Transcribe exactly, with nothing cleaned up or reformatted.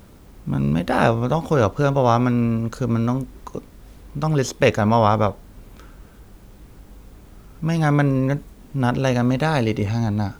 มันไม่ได้มันต้องคุยกับเพื่อนเพราะว่ามันคือมันต้องต้อง respect กันเพราะว่าแบบไม่งั้นมันนัดอะไรกันไม่ได้เลยดิถ้างั้นน่ะ